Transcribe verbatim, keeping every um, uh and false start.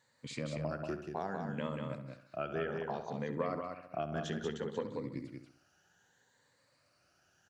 you see on the market, bar none. Uh, they are awesome. They rock. Uh, mention Coach Coach.